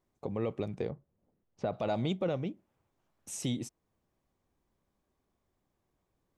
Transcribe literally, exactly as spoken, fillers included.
¿Cómo lo planteo? O sea, para mí, para mí, sí,